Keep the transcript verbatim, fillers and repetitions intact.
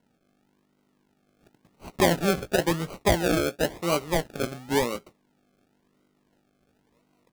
Скажи, чтобы не вставали, это что завтра сделать.